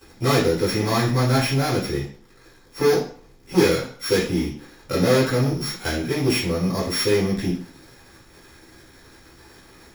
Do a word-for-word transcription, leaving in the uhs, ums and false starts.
neither does he mind my nationality. For here, said he, Americans and Englishmen are the same people.